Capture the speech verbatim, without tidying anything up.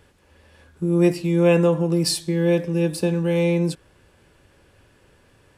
who with you and the Holy Spirit lives and reigns,